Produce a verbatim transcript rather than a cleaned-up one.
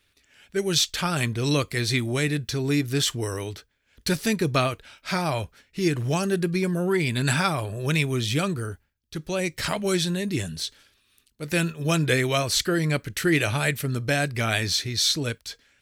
There was time to look as he waited to leave this world, to think about how he had wanted to be a Marine and how, when he was younger, to play cowboys and Indians. But then one day, while scurrying up a tree to hide from the bad guys, he slipped,